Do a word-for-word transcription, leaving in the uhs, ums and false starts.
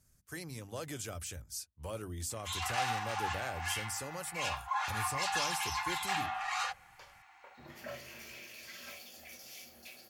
premium luggage options, buttery soft Italian leather bags, and so much more. And it's all priced at fifty dollars.